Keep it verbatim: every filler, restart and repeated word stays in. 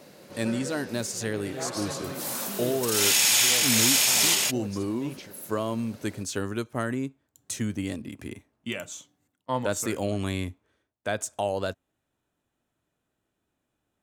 and these aren't necessarily exclusive, or seats will move from the Conservative Party to the N D P. Yes. Almost that's certainly. the only, that's all that